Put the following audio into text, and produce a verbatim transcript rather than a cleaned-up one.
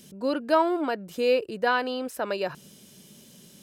गुर्गौं मध्ये इदानीं समयः